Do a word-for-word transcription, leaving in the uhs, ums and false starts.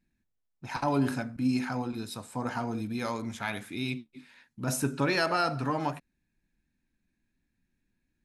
يحاول يخبيه، يحاول يصفره، يحاول يبيعه، مش عارف ايه، بس بطريقة بقى دراما